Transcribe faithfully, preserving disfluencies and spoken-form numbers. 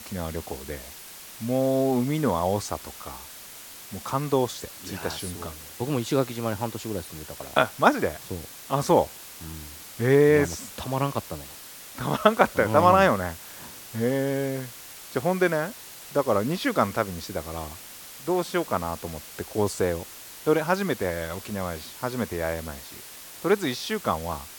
沖縄旅行でもう海の青さとかもう感動して着いた瞬間。僕も石垣島に半年ぐらい住んでたから。あ、マジで？そう。あ、そう、うん、えー、たまらんかったね。たまらんかったよ、たまらんよね、うん、えー、じゃほんでね、だからにしゅうかんの旅にしてたからどうしようかなと思って構成を、それ初めて沖縄やし初めて八重山やし、とりあえずいっしゅうかんは